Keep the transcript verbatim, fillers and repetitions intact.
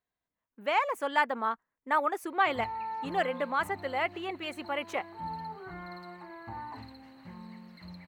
வேலை சொல்லாதம்மா, நான் ஒன்னும் சும்மா இல்ல. இன்னும் ரெண்டு மாசத்துல T N P S C பரீட்சை.